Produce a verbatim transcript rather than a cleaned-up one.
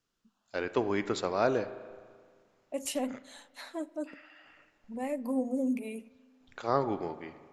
अरे तो वही तो सवाल है। अच्छा। मैं घूमूंगी। कहाँ घूमोगी?